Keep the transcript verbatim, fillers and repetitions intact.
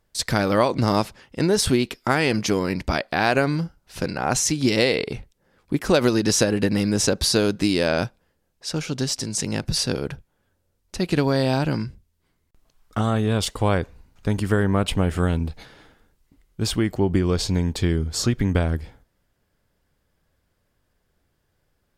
It's Kyler Altenhoff, and this week I am joined by Adam Fonacier. We cleverly decided to name this episode the uh, social distancing episode. Take it away, Adam. Ah, uh, yes, quite. Thank you very much, my friend. This week we'll be listening to Sleeping Bag.